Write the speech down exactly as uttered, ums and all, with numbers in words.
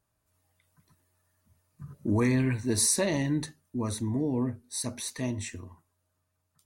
Where the sand was more substantial.